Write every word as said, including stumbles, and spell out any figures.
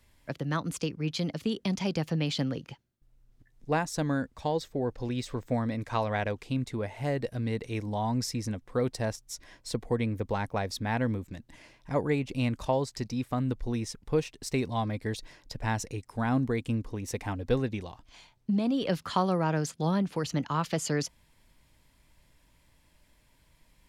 of the Mountain State region of the Anti-Defamation League. Last summer, calls for police reform in Colorado came to a head amid a long season of protests supporting the Black Lives Matter movement. Outrage and calls to defund the police pushed state lawmakers to pass a groundbreaking police accountability law. Many of Colorado's law enforcement officers